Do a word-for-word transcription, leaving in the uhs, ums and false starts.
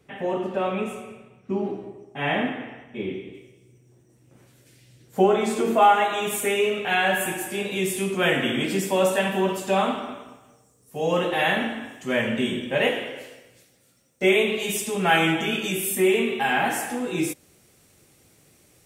Fourth term is two and eight. four is to five is same as sixteen is to twenty. Which is first and fourth term? four and twenty. Correct? ten is to ninety is same as two is